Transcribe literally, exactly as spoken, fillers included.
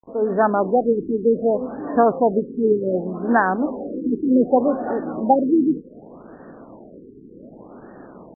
Zamawiali się, że te osoby, które znam, musimy sobie bardziej